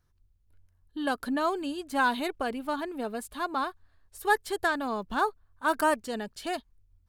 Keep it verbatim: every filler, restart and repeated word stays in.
લખનૌની જાહેર પરિવહન વ્યવસ્થામાં સ્વચ્છતાનો અભાવ આઘાતજનક છે.